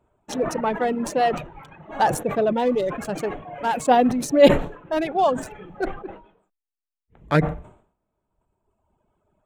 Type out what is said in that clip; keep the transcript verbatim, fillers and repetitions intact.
I looked at my friend and said, that's the Philharmonia, because I said, that's Andy Smith, and it was. I